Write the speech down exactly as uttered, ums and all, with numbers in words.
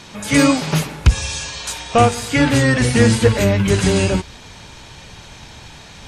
You fuck your little sister and your little